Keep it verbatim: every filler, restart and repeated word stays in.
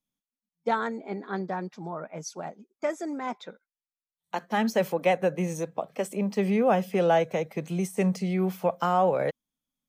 done and undone tomorrow as well. It doesn't matter. At times I forget that this is a podcast interview. I feel like I could listen to you for hours.